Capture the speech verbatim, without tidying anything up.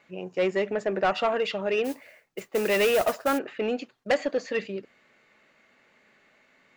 يعني انت عايزاك مثلا بتاع شهر شهرين استمراريه اصلا في ان انت بس تصرفي.